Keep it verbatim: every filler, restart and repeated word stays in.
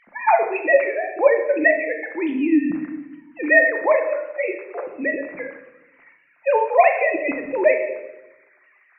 What is the metric we use to measure what is a faithful minister? Still right in his installation.